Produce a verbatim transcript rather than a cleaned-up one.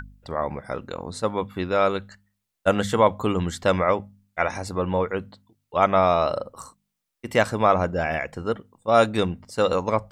معهم حلقة، وسبب في ذلك لأن الشباب كلهم اجتمعوا على حسب الموعد، وأنا قلت يا أخي ما لها داعي أعتذر، فقمت ضغطت